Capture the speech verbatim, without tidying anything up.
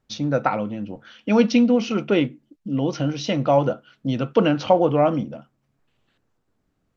新的大楼建筑，因为京都是对楼层是限高的，你的不能超过多少米的。